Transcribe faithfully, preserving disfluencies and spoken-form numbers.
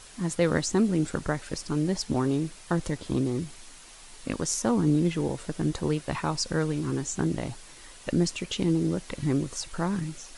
As they were assembling for breakfast on this morning, Arthur came in. It was so unusual for them to leave the house early on a Sunday that Mister Channing looked at him with surprise.